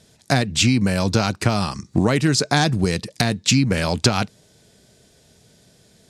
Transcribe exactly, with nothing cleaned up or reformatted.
at gmail dot com. writersadwit at gmail dot com.